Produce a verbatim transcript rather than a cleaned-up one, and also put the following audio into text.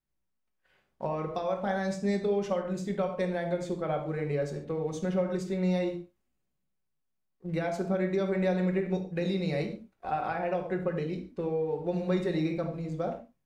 और power finance ने तो short listing top ten rankers को करा पूरे इंडिया से, तो उसमें शॉर्ट लिस्टिंग नहीं आई। Gas authority of India limited Delhi नहीं आई, I had opted for Delhi, तो वो मुंबई चली गई कंपनी इस बार।